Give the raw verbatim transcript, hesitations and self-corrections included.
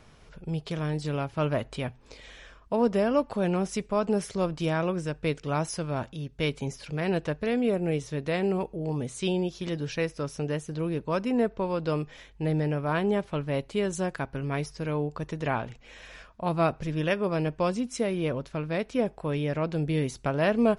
Michelangela Falvetija. Ovo delo, koje nosi podnaslov Dijalog za pet glasova i pet instrumenata, premijerno izvedeno u Mesini hiljadu šeststo osamdeset druge. godine povodom naimenovanja Falvetija za kapelmajstora u katedrali. Ova privilegovana pozicija je od Falvetija, koji je rodom bio iz Palerma,